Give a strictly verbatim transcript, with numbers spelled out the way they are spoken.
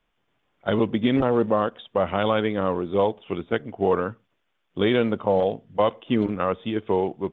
I will begin my remarks by highlighting our results for the second quarter. Later in the call, Bob Kuhn, our C F O, will